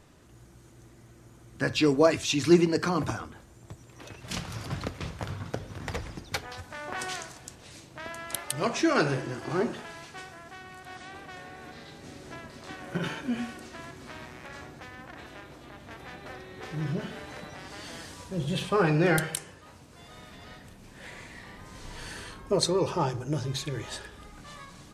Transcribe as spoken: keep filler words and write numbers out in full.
That's your wife. She's leaving the compound. Not sure then, all right? Mm-hmm. It's just fine there. Well, it's a little high, but nothing serious.